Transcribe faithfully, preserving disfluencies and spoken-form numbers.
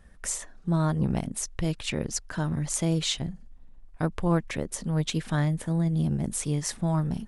monuments, pictures, conversation, or portraits in which he finds the lineaments he is forming.